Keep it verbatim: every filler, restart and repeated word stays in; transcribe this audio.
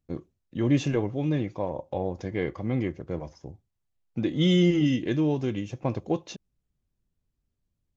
그 요리 실력을 뽐내니까 어 되게 감명 깊게 봤어. 근데 이 에드워드 리 셰프한테 꽂힌